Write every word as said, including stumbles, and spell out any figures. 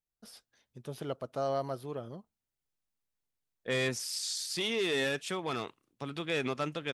entonces la patada va más dura, ¿no? Eh, sí, de hecho, bueno, ponle tú que no tanto que